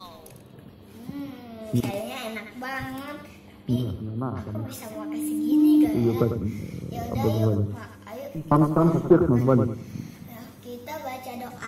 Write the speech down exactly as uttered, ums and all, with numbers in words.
Hmm, kayaknya enak banget. Iya, memang. Kok bisa gua kasih gini guys? Iya, Pak. Ya udah yuk, Pak. Ayo. Panas-panas, Pak. Kita baca doa.